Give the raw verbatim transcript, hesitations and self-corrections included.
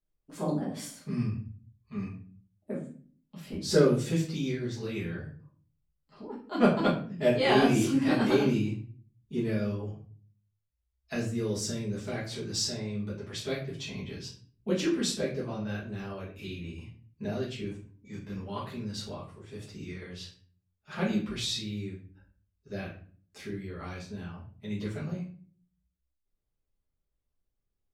fullness. Mm. Mm. Of, of so fifty years later, at yes. eighty, at eighty, you know, as the old saying, the facts are the same, but the perspective changes. What's your perspective on that now at eighty? Now that you've you've been walking this walk for fifty years, how do you perceive that through your eyes now? Any differently?